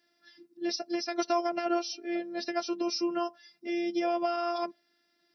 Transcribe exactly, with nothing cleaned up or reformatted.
Les, les ha costado ganaros, en este caso dos uno, eh, llevaba